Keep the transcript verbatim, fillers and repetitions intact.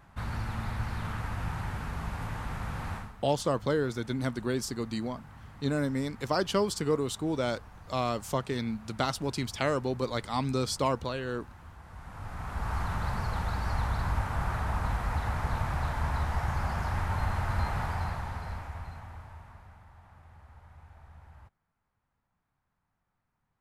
all-star players that didn't have the grades to go D one. You know what I mean? If I chose to go to a school that uh, fucking the basketball team's terrible, but like I'm the star player.